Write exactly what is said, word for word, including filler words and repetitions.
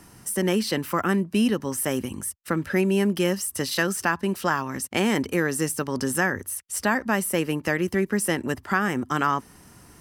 Destination for unbeatable savings, from premium gifts to show-stopping flowers and irresistible desserts. Start by saving thirty-three percent with Prime on all